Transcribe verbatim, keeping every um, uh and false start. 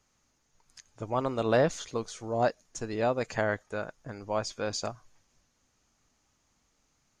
The one on the left looks right to the other character and vice versa.